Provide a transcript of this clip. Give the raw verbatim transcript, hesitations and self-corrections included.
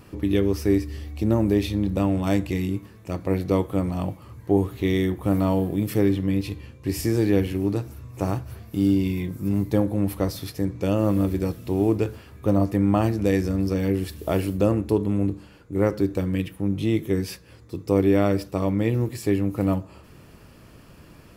Vou pedir a vocês que não deixem de dar um like aí, tá? Para ajudar o canal, porque o canal infelizmente precisa de ajuda, tá? E não tenho como ficar sustentando a vida toda. O canal tem mais de dez anos aí ajudando todo mundo gratuitamente com dicas, tutoriais, tal, mesmo que seja um canal